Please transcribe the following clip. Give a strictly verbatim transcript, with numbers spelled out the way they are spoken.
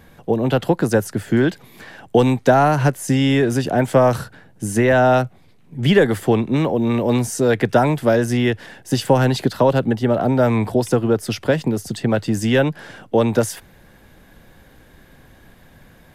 und unter Druck gesetzt gefühlt. Und da hat sie sich einfach sehr wiedergefunden und uns äh, gedankt, weil sie sich vorher nicht getraut hat, mit jemand anderem groß darüber zu sprechen, das zu thematisieren. Und das